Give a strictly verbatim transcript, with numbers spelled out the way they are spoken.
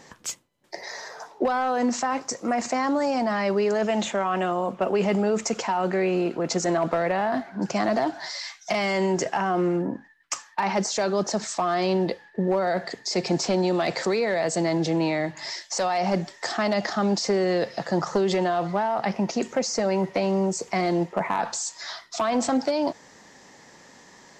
Well, in fact, my family and I, we live in Toronto, but we had moved to Calgary, which is in Alberta, in Canada. And um, I had struggled to find work to continue my career as an engineer. So I had kind of come to a conclusion of, well, I can keep pursuing things and perhaps find something.